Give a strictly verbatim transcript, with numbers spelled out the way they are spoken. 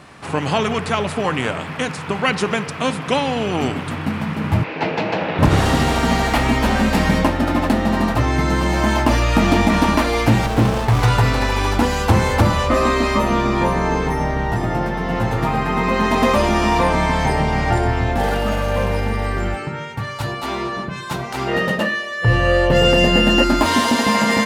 From Hollywood, California, it's the Regiment of Gold.